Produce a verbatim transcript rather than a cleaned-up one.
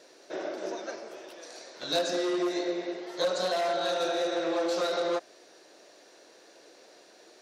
التي ارتلى هذا الورشات